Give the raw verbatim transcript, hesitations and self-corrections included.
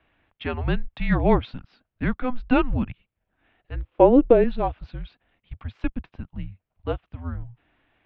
Gentlemen, to your horses. There comes Dunwoody." And followed by his officers, he precipitately left the room.